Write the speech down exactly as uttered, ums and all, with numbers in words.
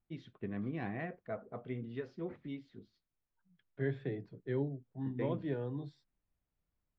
Isso, porque na minha época aprendia-se ofícios, Perfeito. Eu, com nove entende? anos,